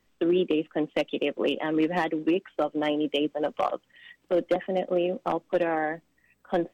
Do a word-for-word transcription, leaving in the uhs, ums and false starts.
three days consecutively, and we've had weeks of ninety days and above. So definitely I'll put our